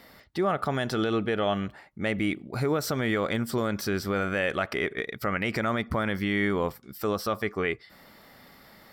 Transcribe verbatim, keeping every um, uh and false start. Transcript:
Do you want to comment a little bit on maybe who are some of your influences, whether they're like from an economic point of view or philosophically?